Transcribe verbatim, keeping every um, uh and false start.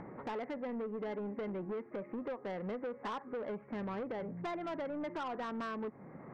سلف زندگی داریم، زندگی سفید و قرمز و سبز و اجتماعی داریم، ولی ما داریم مثل آدم معمول